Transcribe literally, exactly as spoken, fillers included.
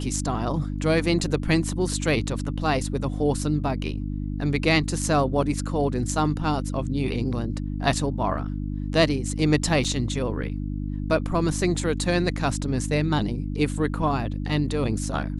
Rocky-style, drove into the principal street of the place with a horse and buggy, and began to sell what is called in some parts of New England Attleboro, that is, imitation jewellery, but promising to return the customers their money if required, and doing so.